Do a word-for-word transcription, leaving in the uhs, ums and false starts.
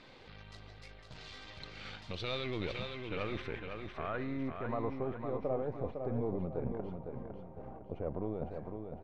No será del gobierno, será de usted. Ay, qué malos sois que otra vez os tengo que meter en casa. O sea, prudence, prudence.